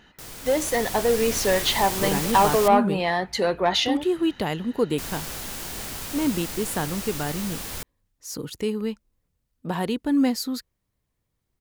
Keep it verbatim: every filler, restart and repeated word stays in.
This and other research have linked पुरानी बातों में algorithmia to aggression. टूटी हुई टाइलों को देखा। मैं बीते सालों के बारे में सोचते हुए भारीपन महसूस